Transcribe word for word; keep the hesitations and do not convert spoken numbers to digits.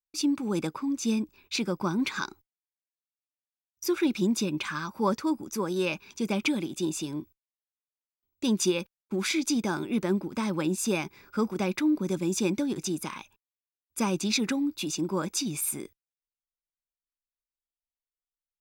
心部位的空间是个广场。苏瑞品检查或脱骨作业就在这里进行，并且古事记等日本古代文献和古代中国的文献都有记载，在集市中举行过祭祀。